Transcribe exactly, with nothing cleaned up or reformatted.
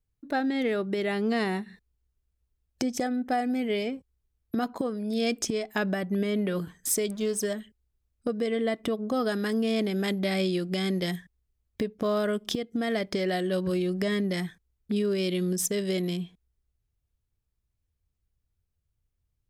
Pamiri obedo anga? Tic pamiri ma kom nyer tye Abednego Sejuza obedo latuk goga ma ngene mada i Uganda pi poro kit ma latelo lobo Uganda Yoweri Museveni.